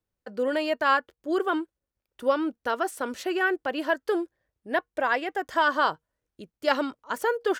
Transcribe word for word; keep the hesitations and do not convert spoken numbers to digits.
दुर्णयतात् पूर्वं त्वं तव संशयान् परिहर्तुं न प्रायतथाः इत्यहम् असन्तुष्टः।